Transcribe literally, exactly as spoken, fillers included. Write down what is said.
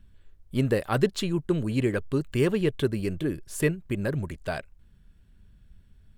இந்த அதிர்ச்சியூட்டும் உயிரிழப்பு தேவையற்றது என்று சென் பின்னர் முடித்தார்.